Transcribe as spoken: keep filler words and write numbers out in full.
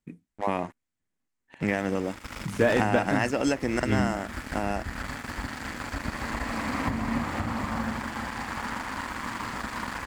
اه، جامد والله. زائد آه انا بقى. عايز اقول لك ان مم. انا آه